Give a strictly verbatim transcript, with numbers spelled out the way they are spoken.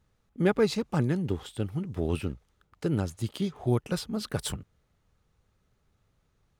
مےٚ پزِہے پننین دوستن ہُند بوزُن تہٕ نزدیکی ہوٹلس منٛز گژھُن۔